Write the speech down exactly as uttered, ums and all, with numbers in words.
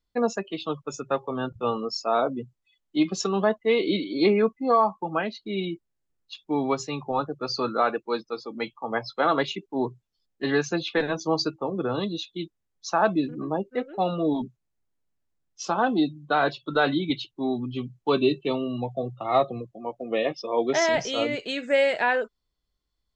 nessa questão que você tá comentando, sabe? E você não vai ter. E, e aí o pior, por mais que, tipo, você encontre a pessoa lá depois, então você meio que conversa com ela, mas, tipo, às vezes essas diferenças vão ser tão grandes que, sabe, não vai ter Uhum. como, sabe, dar, tipo, da liga, tipo, de poder ter um contato, uma, uma conversa, algo assim, É, sabe? e, e ver.